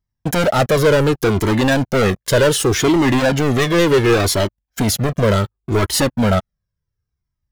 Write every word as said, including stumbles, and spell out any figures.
तर आता जर आमी तंत्रगिन्यान पळयत जाल्यार सोशल मिडिया ज्यो वेगळे वेगळे आसात, फेसबुक म्हणा, व्हॉट्सएप म्हणा,